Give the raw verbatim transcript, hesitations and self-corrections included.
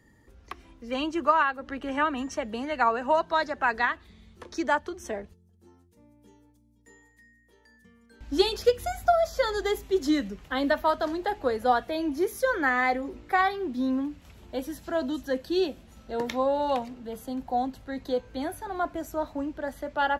Vende igual água, porque realmente é bem legal. Errou, pode apagar, que dá tudo certo. Gente, o que, que vocês estão achando desse pedido? Ainda falta muita coisa, ó. Tem dicionário, carimbinho. Esses produtos aqui, eu vou ver se encontro, porque pensa numa pessoa ruim pra separar